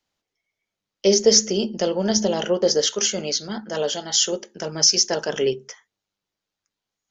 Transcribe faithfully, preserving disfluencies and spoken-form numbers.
És destí d'algunes de les rutes d'excursionisme de la zona sud del massís del Carlit.